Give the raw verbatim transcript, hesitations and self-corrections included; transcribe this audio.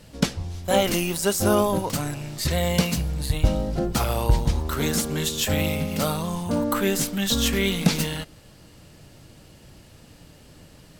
Thy leaves are so unchanging. Oh, Christmas tree, oh, Christmas tree.